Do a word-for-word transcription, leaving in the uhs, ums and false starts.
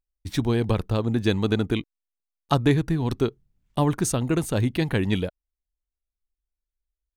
മരിച്ചുപോയ ഭർത്താവിന്റെ ജന്മദിനത്തിൽ അദ്ദേഹത്തെ ഓർത്ത് അവൾക്ക് സങ്കടം സഹിക്കാൻ കഴിഞ്ഞില്ല.